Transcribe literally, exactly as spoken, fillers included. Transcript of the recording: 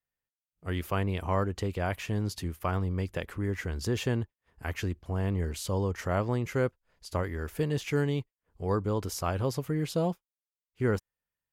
Are you finding it hard to take actions to finally make that career transition, actually plan your solo traveling trip, start your fitness journey, or build a side hustle for yourself? Here are